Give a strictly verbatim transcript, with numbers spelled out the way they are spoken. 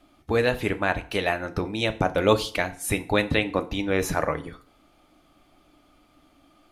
puede afirmar que la anatomía patológica se encuentra en continuo desarrollo.